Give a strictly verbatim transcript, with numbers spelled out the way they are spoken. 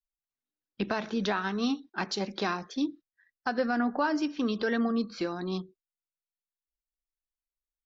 I partigiani, accerchiati, avevano quasi finito le munizioni.